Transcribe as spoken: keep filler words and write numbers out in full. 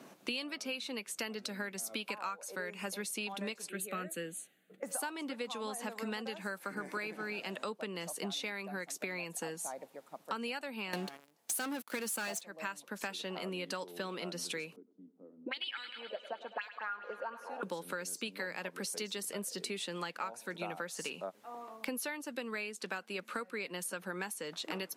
The invitation extended to her to speak at Oxford has received mixed responses. Some individuals have commended her for her bravery and openness in sharing her experiences. On the other hand, some have criticized her past profession in the adult film industry. Many argue that such a background is unsuitable for a speaker at a prestigious institution like Oxford University. Concerns have been raised about the appropriateness of her message and its